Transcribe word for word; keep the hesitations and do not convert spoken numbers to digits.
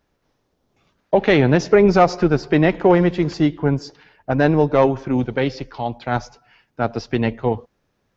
Okay, and this brings us to the SpinEcho imaging sequence, and then we'll go through the basic contrast that the SpinEcho